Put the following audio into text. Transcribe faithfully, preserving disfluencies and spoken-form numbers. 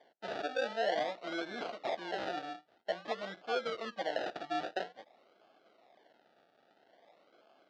Furthermore, and the use of technology has given further impetus to these efforts.